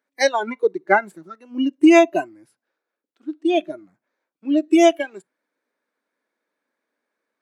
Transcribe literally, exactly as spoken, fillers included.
Έλα, Νίκο, τι κάνεις και αυτά. Και μου λέει, τι έκανες. Του λέει, τι έκανα. Μου λέει, τι έκανες.